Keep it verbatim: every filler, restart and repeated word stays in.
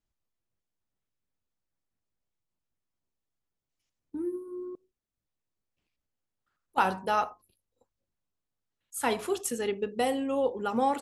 Mm, guarda, sai, forse sarebbe bello la morte